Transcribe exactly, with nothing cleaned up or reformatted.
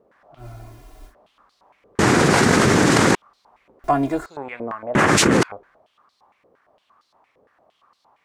ตอนนี้ก็คือยังนอนไม่หลับครับ